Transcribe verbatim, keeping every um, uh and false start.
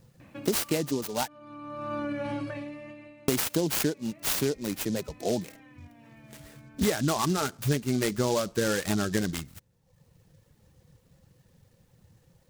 His schedule is a lot. They still certainly, certainly should make a bowl game. Yeah, no, I'm not thinking they go out there and are going to be